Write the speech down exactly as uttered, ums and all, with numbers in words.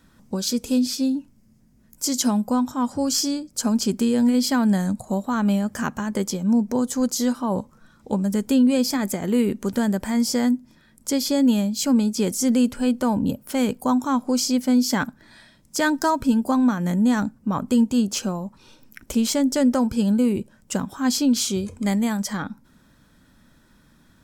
我是天心。自从光化呼吸重启 D N A 效能活化梅尔卡巴的节目播出之后，我们的订阅下载率不断的攀升。这些年，秀美姐致力推动免费光化呼吸分享，将高频光码能量铆定地球，提升振动频率，转化信息能量场。